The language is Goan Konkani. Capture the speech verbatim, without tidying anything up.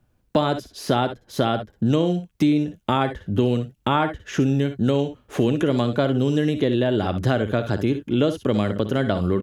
पांच सात सात णव तीन आठ दोन आठ शुन्य णव फोन क्रमांकार नोंदणी केल्ल्या लाभधारका खातीर लस प्रमाणपत्रां डावनलोड